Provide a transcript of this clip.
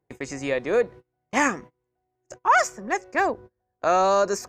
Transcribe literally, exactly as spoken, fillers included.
Fishes here, dude. Damn. It's awesome. Let's go. Uh, the